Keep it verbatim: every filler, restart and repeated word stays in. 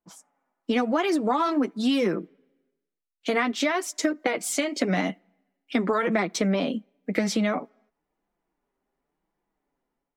You know, what is wrong with you? And I just took that sentiment and brought it back to me because, you know,